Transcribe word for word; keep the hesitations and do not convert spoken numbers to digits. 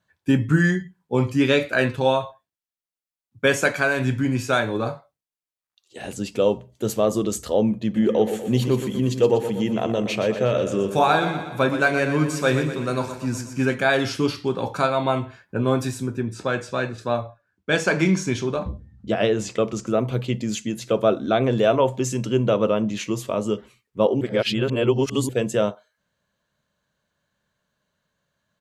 Debüt und direkt ein Tor. Besser kann ein Debüt nicht sein, oder? Ja, also ich glaube, das war so das Traumdebüt, auch nicht nur für ihn, ich glaube auch für jeden anderen Schalker. Also vor allem, weil die lagen ja null zwei hinten und dann noch dieses, dieser geile Schlussspurt, auch Karaman, der neunzigste mit dem zwei zwei, das war, besser ging's nicht, oder? Ja, also ich glaube, das Gesamtpaket dieses Spiels, ich glaube, war lange Leerlauf bisschen drin, da war dann die Schlussphase, war unbegeistert. Schnelle Schlussfans ja